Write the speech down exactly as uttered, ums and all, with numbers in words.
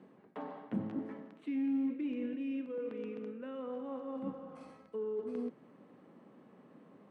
To believe in love. Oh.